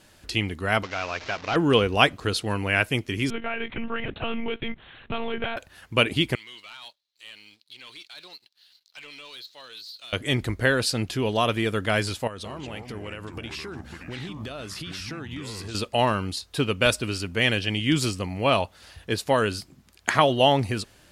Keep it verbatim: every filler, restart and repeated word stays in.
team to grab a guy like that. But I really like Chris Wormley. I think that he's a guy that can bring a ton with him. Not only that, but he can move out. And, you know, he I don't I don't know as far as uh, in comparison to a lot of the other guys as far as arm length or whatever, but he sure, when he does, he sure uses his arms to the best of his advantage, and he uses them well as far as how long his